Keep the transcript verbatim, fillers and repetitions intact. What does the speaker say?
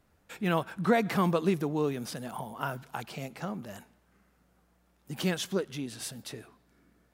You know, Greg, come, but leave the Williamson at home. I, I can't come then. You can't split Jesus in two.